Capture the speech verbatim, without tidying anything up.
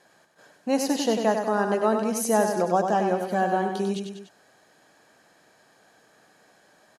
نصف شرکت کنندگان لیستی از لغات دریافت کردند که هیچ